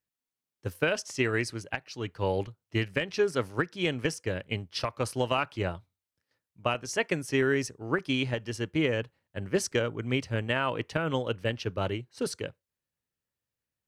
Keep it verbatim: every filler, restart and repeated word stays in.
The first series was actually called The Adventures of Ricky and Visca in Czechoslovakia. By the second series, Ricky had disappeared, and Visca would meet her now eternal adventure buddy, Suska.